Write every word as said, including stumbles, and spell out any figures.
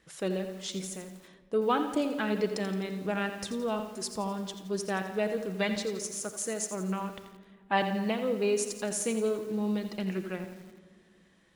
Philip, she said, the one thing I determined when I threw out the sponge was that whether the venture was a success or not, I'd never waste a single moment in regret.